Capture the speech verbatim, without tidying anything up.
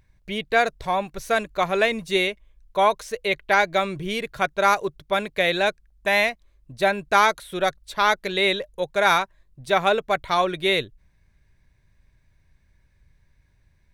Peter Thompson कहलनि जे COX एकटा गम्भीर खतरा उत्पन्न कयलक तेँ जनताक सुरक्षाक लेल ओकरा जहल पठाओल गेल।